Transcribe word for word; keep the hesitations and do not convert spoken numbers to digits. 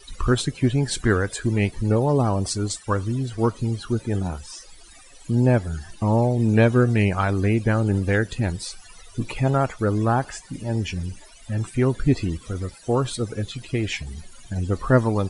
persecuting spirits who make no allowances for these workings within us. Never, oh, never may I lay down in their tents, who cannot relax the engine and feel pity for the force of education and the prevalent